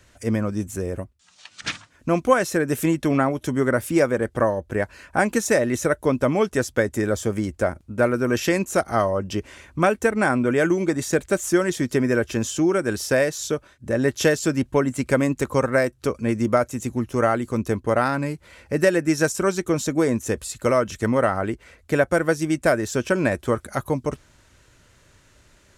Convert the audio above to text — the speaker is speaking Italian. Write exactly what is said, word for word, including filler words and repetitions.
e meno di zero. Non può essere definito un'autobiografia vera e propria, anche se Ellis racconta molti aspetti della sua vita, dall'adolescenza a oggi, ma alternandoli a lunghe dissertazioni sui temi della censura, del sesso, dell'eccesso di politicamente corretto nei dibattiti culturali contemporanei e delle disastrose conseguenze psicologiche e morali che la pervasività dei social network ha comportato.